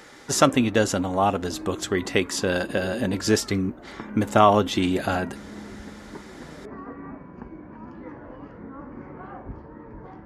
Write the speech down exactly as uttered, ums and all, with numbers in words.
This is something he does in a lot of his books, where he takes a, a, an existing mythology. Uh,